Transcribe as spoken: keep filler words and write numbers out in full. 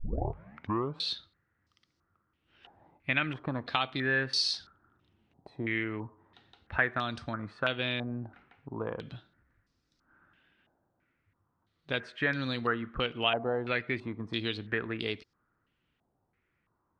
And I'm just going to copy this to Python twenty-seven lib. That's generally where you put libraries like this. You can see here's a bit dot L Y A P I.